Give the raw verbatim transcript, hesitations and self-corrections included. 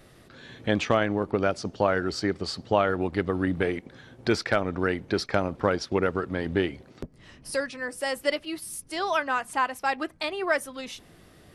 and try and work with that supplier to see if the supplier will give a rebate, discounted rate, discounted price, whatever it may be. Surgener says that if you still are not satisfied with any resolution